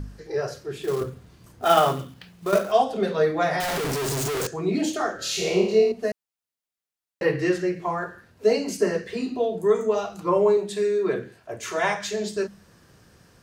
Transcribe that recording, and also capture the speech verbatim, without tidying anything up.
Yes, for sure. Um, but ultimately what happens is, is this. When you start changing things at a Disney park, things that people grew up going to and attractions that